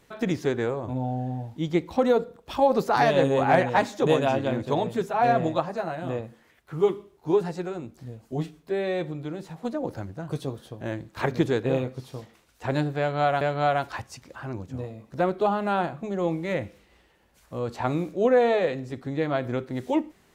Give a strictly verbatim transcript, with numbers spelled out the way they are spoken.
들이 있어야 돼요. 어. 이게 커리어 파워도 쌓아야 네, 되고 네, 알, 네, 아시죠? 네, 뭔지 네, 네, 경험치를 쌓아야 네. 뭔가 하잖아요. 네. 그걸 그거 사실은 네. 오십 대 분들은 혼자 못합니다. 그렇죠, 그렇죠. 네, 가르쳐줘야 돼요. 네, 그렇죠. 자녀 세대가랑 같이 하는 거죠. 네. 그다음에 또 하나 흥미로운 게 어, 장 올해 이제 굉장히 많이 늘었던 게 골프.